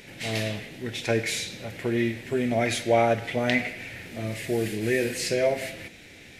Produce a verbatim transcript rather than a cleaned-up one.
uh, which takes a pretty, pretty nice wide plank uh, for the lid itself.